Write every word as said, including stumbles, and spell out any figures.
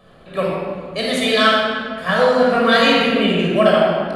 என்ன செய்யலாம்? கதவு கட்டுற மாதிரி திரும்பி போடலாம்.